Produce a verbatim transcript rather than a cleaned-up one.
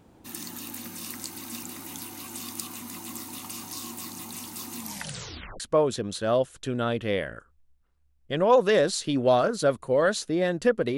Expose himself to night air. In all this, he was, of course, the antipodes